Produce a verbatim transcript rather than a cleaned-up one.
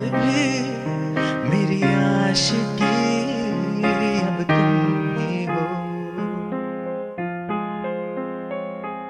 मेरी आशिकी अब तुम ही हो।